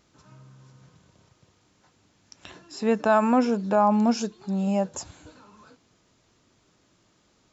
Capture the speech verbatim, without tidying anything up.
света а может да может нет